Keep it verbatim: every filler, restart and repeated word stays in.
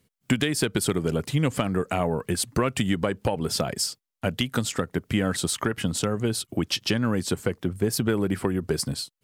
Today's episode of the Latino Founder Hour is brought to you by Publicize, a deconstructed P R subscription service which generates effective visibility for your business.